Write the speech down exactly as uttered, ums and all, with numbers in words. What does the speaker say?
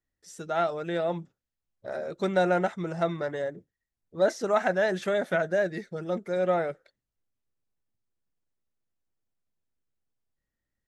استدعاء ولي امر. آه، كنا لا نحمل هما يعني. بس الواحد عاقل شويه في اعدادي، ولا انت ايه رايك؟